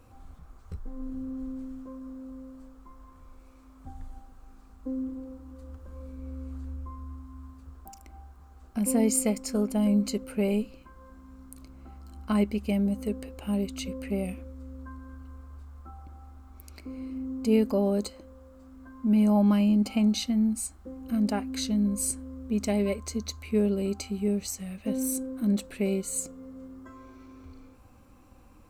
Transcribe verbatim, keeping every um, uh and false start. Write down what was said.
As I settle down to pray, I begin with the preparatory prayer. Dear God, may all my intentions and actions be directed purely to your service and praise.